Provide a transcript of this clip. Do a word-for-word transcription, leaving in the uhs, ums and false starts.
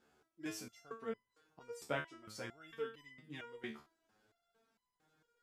misinterpret on the spectrum of saying we're either getting, you know, moving